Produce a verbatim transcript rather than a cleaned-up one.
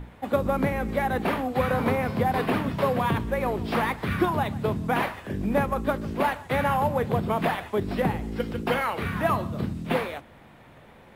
Cause a man's gotta do what a man's gotta do, so I stay on track, collect the facts, never cut slack, and I always watch my back for Jack. Sit down. Delta, yeah.